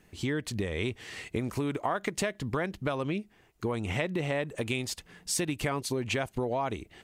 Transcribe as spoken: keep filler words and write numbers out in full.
Here today include architect Brent Bellamy going head-to-head against City Councillor Jeff Brawadi.